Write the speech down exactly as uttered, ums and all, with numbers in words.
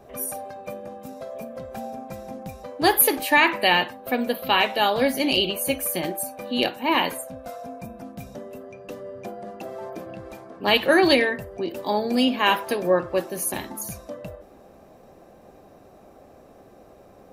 Let's subtract that from the five dollars and eighty-six cents he has. Like earlier, we only have to work with the cents.